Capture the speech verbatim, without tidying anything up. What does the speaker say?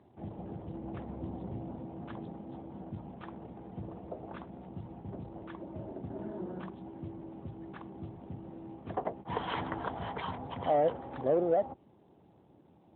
All right, load it up.